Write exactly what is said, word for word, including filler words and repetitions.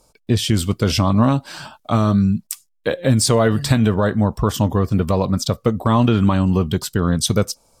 issues with the genre. Um, and so I tend to write more personal growth and development stuff, but grounded in my own lived experience. So that's